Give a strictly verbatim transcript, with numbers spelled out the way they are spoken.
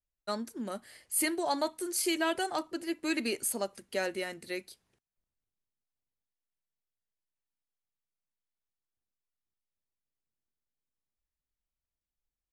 Anladın mı? Senin bu anlattığın şeylerden aklıma direkt böyle bir salaklık geldi yani direkt.